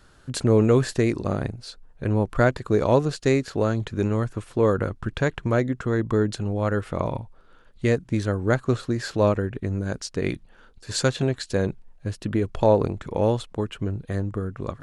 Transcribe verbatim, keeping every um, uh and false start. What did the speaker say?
know no state lines, and while practically all the states lying to the north of Florida protect migratory birds and waterfowl, yet these are recklessly slaughtered in that state to such an extent as to be appalling to all sportsmen and bird lovers.